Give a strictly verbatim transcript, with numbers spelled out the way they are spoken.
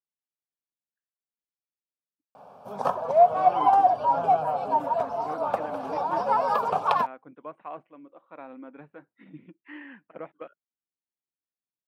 كنت باصحى أصلًا متأخر على المدرسة أروح بقى